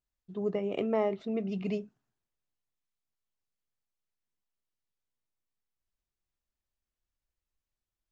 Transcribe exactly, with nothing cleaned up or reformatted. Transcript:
دودة، يا اما الفيلم بيجري.